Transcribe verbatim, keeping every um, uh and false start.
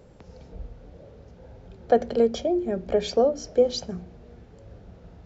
подключение прошло успешно